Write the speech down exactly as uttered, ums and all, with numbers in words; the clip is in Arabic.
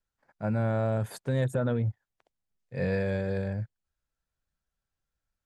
انا في تانية ثانوي. آه